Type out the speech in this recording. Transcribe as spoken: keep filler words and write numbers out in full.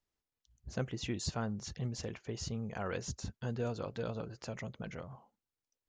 Simplicius finds himself facing arrest under the orders of the sergeant major.